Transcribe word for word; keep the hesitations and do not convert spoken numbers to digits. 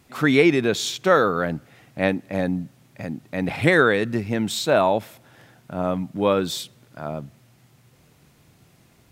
created a stir, and and and and and Herod himself um, was uh,